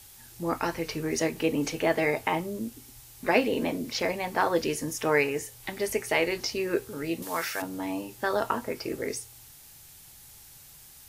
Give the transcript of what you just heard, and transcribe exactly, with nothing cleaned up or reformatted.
more author tubers are getting together and writing and sharing anthologies and stories. I'm just excited to read more from my fellow author tubers.